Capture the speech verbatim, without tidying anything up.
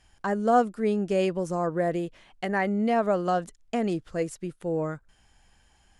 I love Green Gables already, and I never loved any place before.